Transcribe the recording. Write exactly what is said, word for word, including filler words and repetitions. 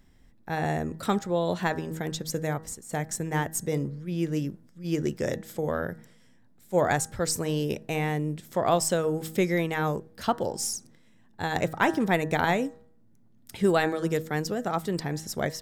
um, comfortable having friendships of the opposite sex, and that's been really, really good for for us personally, and for also figuring out couples. Uh, if I can find a guy who I'm really good friends with, oftentimes his wife's